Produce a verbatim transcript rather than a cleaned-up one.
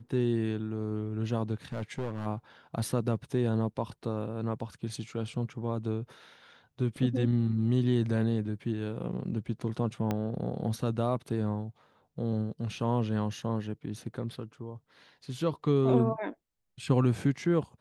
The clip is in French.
t'es le, le genre de créature à, à s'adapter à n'importe à n'importe quelle situation, tu vois, de, depuis des Mhm. milliers d'années, depuis, euh, depuis tout le temps, tu vois, on, on- on s'adapte et on, on, on change et on change, et puis c'est comme ça, tu vois. C'est sûr que Ouais. sur le futur,